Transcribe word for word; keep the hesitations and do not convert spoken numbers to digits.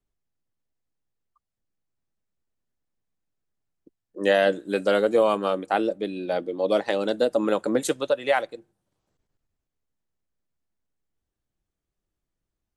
يا للدرجه دي هو ما- متعلق بال- بالموضوع الحيوانات ده؟ طب ما لو كملش في بيطري ليه على كده؟